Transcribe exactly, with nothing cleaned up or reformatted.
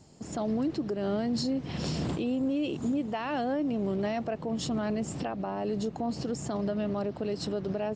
São muito grande e me, me dá ânimo, né, para continuar nesse trabalho de construção da memória coletiva do Brasil.